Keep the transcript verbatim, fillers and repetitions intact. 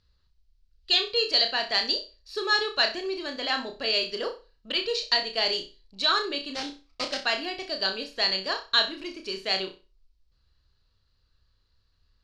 కెంప్టీ జలపాతాన్ని సుమారు పద్దెనిమిది వందల ముప్పై ఐదులో బ్రిటిష్ అధికారి జాన్ మెకినల్ ఒక పర్యాటక గమ్యస్థానంగా అభివృద్ధి చేశారు.